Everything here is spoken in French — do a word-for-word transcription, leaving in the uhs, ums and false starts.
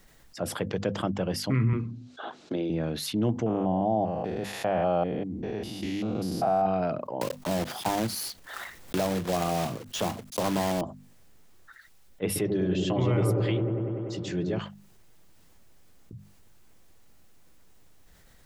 ça serait peut-être intéressant. Mmh. Mais euh, sinon, pour le moment, euh, euh, en France, là, on va genre, vraiment essayer de changer ouais. l'esprit, si tu veux dire.